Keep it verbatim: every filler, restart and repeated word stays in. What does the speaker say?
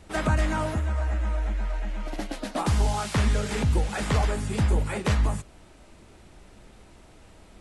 Vamos a hacerlo rico, hay suavecito, hay despacito.